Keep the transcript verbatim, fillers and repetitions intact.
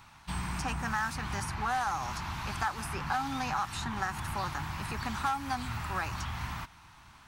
take them out of this world if that was the only option left for them. If you can harm them, great.